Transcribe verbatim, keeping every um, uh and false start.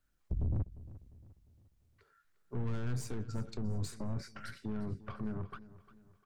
Ouais, c'est exactement ça. C'est ce qui est un premier